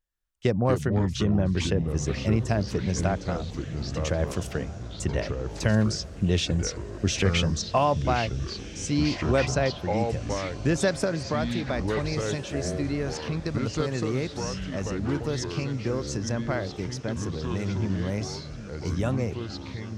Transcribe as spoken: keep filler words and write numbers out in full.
Get more Get from more your gym membership. Visit anytime fitness dot com to try it for free today. Terms, conditions, restrictions, all apply. See website for details. This episode is brought to you by twentieth Century Studios' Kingdom of the Planet of the Apes. As a ruthless king builds his empire at the expense of the remaining human race, a young ape